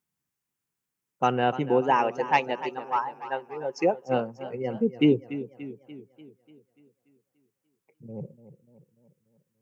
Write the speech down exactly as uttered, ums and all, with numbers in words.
Còn uh, phim Bố Già của Trấn Thành là từ năm ngoái, năm năm trước, ờ, anh em thích phim.